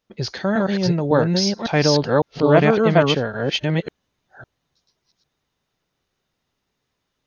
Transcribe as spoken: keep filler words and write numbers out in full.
is currently in the works, titled Forever Immature.